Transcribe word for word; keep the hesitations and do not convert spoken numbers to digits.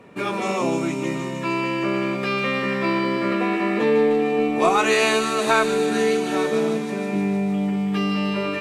I'm over you. What is happening?